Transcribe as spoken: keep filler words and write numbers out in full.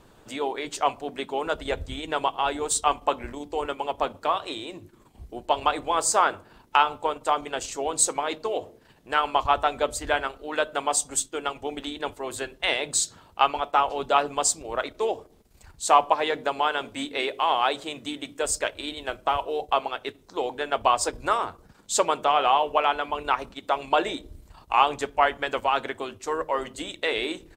D O H ang publiko na tiyakin na maayos ang pagluluto ng mga pagkain upang maiwasan ang kontaminasyon sa mga ito. Nang makatanggap sila ng ulat na mas gusto ng bumili ng frozen eggs ang mga tao dahil mas mura ito. Sa pahayag naman ng B A I, hindi ligtas kainin ng tao ang mga itlog na nabasag na. Samantala, wala namang nakikitang mali ang Department of Agriculture or D A